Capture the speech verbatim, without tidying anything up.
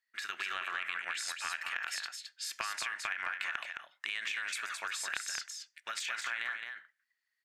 to the We Love Rocking Horses podcast, sponsored by Markel, the insurance with horse sense. Let's jump right in.